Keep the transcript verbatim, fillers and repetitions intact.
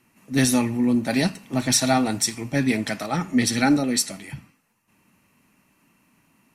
Des del voluntariat, la que serà l'enciclopèdia en català més gran de la història.